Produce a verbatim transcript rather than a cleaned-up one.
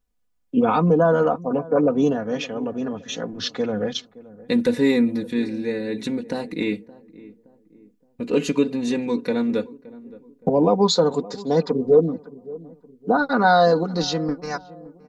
يا عم لا لا لا خلاص، يلا بينا يا باشا، يلا بينا، مفيش أي مشكلة يا باشا. انت فين في ال- الجيم بتاعك ايه؟ ما تقولش جولدن جيم والكلام ده. والله بص، أنا كنت في نايت الجيم. لا أنا جولد الجيم يعني